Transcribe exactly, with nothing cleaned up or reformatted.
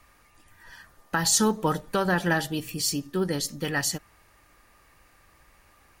Pasó por todas las vicisitudes de la Segunda Guerra Mundial.